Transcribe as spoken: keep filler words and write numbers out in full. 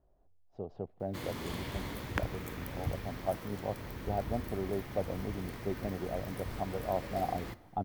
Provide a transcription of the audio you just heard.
So, so friends that will listen that will know what I'm talking about. We had went for a race, but I made a mistake anyway. I ended up somewhere else. Now I, I'm